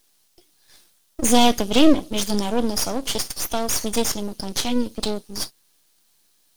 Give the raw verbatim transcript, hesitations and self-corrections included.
За это время международное сообщество стало свидетелем окончания периода